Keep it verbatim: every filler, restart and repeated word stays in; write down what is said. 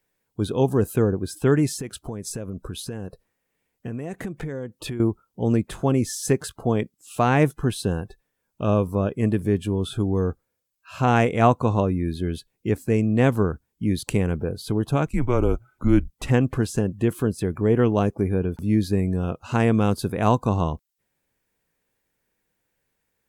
was over a third. It was thirty-six point seven percent. And that compared to only twenty-six point five percent of uh, individuals who were high alcohol users if they never used cannabis. So we're talking about a good ten percent difference there, greater likelihood of using uh, high amounts of alcohol.